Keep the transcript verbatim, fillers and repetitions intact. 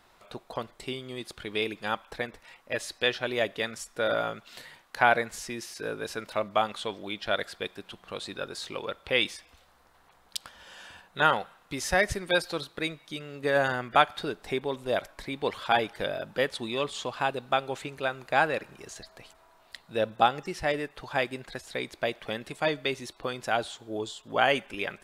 to continue its prevailing uptrend, especially against uh, currencies, uh, the central banks of which are expected to proceed at a slower pace. Now, besides investors bringing uh, back to the table their triple hike uh, bets, we also had a Bank of England gathering yesterday. The bank decided to hike interest rates by twenty-five basis points, as was widely anticipated.